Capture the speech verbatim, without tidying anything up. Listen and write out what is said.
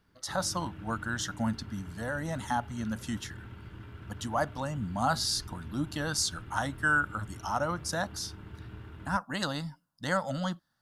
Tesla workers are going to be very unhappy in the future. But do I blame Musk or Lucas or Iger or the auto execs? Not really. They are only